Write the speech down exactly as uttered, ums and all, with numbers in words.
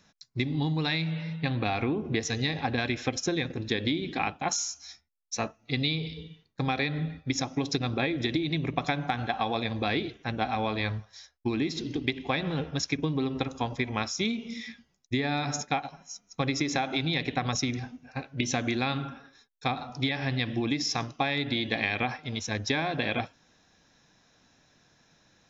Di memulai yang baru, biasanya ada reversal yang terjadi ke atas. Saat ini kemarin bisa close dengan baik, jadi ini merupakan tanda awal yang baik, tanda awal yang bullish untuk Bitcoin, meskipun belum terkonfirmasi. Dia kondisi saat ini ya kita masih bisa bilang dia hanya bullish sampai di daerah ini saja, daerah